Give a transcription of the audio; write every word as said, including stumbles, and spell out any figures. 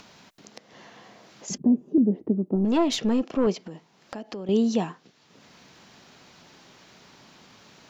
Спасибо, что выполняешь мои просьбы, которые я